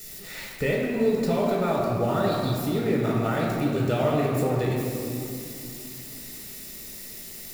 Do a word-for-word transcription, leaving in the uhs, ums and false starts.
Then we'll talk about why Ethereum might be the darling for the